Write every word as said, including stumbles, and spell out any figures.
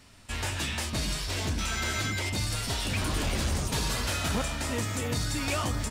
This is the ultimate.